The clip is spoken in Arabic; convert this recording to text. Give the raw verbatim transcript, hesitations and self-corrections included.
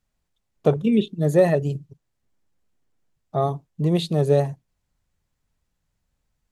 طب دي مش نزاهة دي. اه دي مش نزاهة.